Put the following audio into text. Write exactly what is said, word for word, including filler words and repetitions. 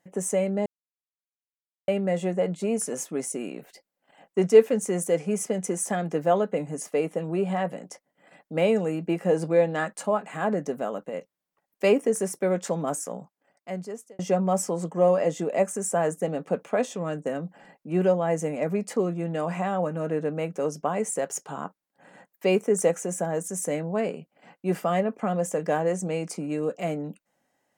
the same measure, the same measure that Jesus received. The difference is that he spent his time developing his faith and we haven't, mainly because we're not taught how to develop it. Faith is a spiritual muscle, and just as your muscles grow as you exercise them and put pressure on them, utilizing every tool you know how in order to make those biceps pop, faith is exercised the same way. You find a promise that God has made to you, and